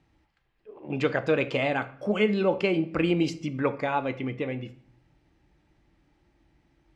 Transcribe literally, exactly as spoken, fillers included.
un giocatore che era quello che in primis ti bloccava e ti metteva in difficoltà.